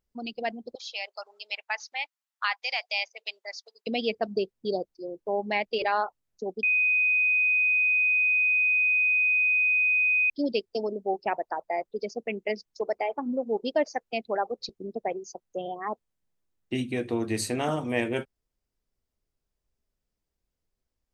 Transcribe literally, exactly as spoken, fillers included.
होने के बाद मैं तुझको शेयर करूंगी। मेरे पास में आते रहते हैं ऐसे पिंटरेस्ट पे, क्योंकि मैं ये सब देखती रहती हूँ, तो मैं तेरा जो भी क्यों देखते वो लोग वो क्या बताता है, तो जैसे पिंटरेस्ट जो बताएगा हम लोग वो भी कर सकते हैं, थोड़ा बहुत चिकन तो कर ही सकते हैं यार। ठीक है, तो जैसे ना मैं अगर